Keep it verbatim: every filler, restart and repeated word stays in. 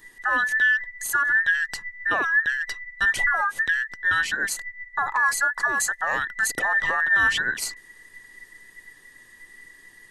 five feet, seven feet, nine feet, and twelve feet measures are also classified as compound measures.